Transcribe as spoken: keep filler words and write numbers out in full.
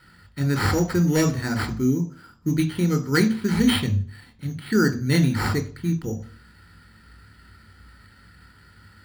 And the Sultan loved Hassebu, who became a great physician and cured many sick people.